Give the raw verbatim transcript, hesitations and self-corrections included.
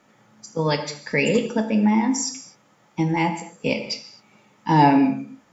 Select Create Clipping Mask, and that's it. Um,